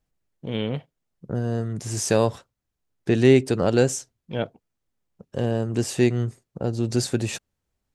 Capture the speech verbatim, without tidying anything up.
Mhm. Ähm, das ist ja auch belegt und alles. Ja. Ähm, deswegen, also das würde ich